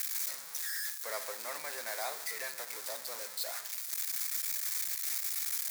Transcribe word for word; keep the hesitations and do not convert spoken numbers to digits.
però per norma general eren reclutats a l'atzar.